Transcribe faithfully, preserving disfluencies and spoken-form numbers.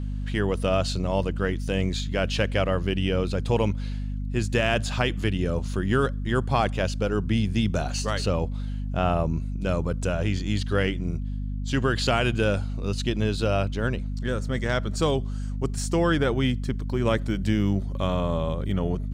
here with us and all the great things. You got to check out our videos. I told him his dad's hype video for your your podcast better be the best. Right. So, um, no, but uh, he's he's great and super excited to let's get in his uh, journey. Yeah, let's make it happen. So, with the story that we typically like to do, uh, you know, with